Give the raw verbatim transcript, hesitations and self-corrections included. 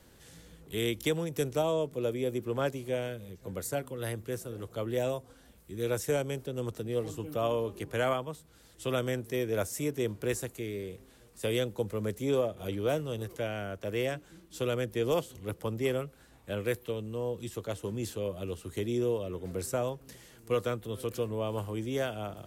Eh, que hemos intentado por la vía diplomática eh, conversar con las empresas de los cableados y desgraciadamente no hemos tenido el resultado que esperábamos. Solamente de las siete empresas que se habían comprometido a ayudarnos en esta tarea, solamente dos respondieron, el resto no hizo caso omiso a lo sugerido, a lo conversado. Por lo tanto, nosotros nos vamos hoy día a,